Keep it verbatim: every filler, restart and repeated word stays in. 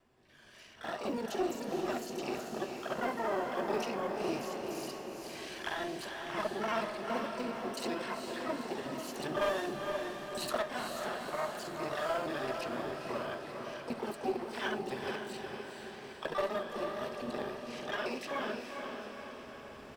Uh, in the Johnson University, the original pieces, and have allowed a lot of people to have the confidence to learn to step outside the box and do their own original work, because people can do it, but they don't think they can do it. Now you try.